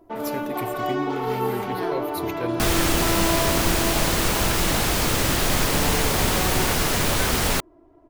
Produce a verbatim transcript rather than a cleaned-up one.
gleichzeitige Verbindungen wie möglich aufzustellen.